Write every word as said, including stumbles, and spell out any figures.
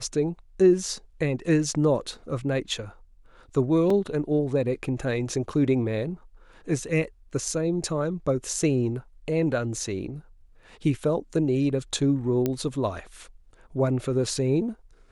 Everlasting is and is not of nature. The world and all that it contains, including man, is at the same time both seen and unseen. He felt the need of two rules of life, one for the seen